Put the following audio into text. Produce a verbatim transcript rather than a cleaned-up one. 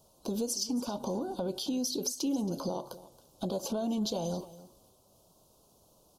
The visiting couple are accused of stealing the clock and are thrown in jail.